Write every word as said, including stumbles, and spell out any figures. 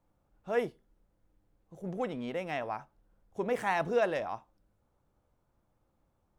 เฮ้ยคุณพูดอย่างนี้ได้ไงวะคุณไม่แคร์เพื่อนเลยเหรอ